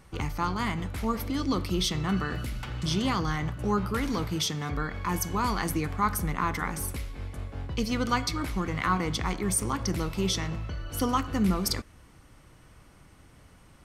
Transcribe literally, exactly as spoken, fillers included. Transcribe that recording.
F L N or field location number, G L N or grid location number, as well as the approximate address. If you would like to report an outage at your selected location, select the most